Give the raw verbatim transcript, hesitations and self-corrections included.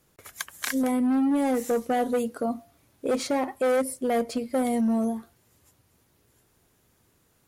La niña del papá rico, ella es la chica de moda.